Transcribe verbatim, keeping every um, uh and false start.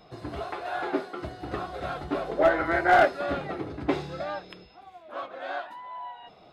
Wait a minute.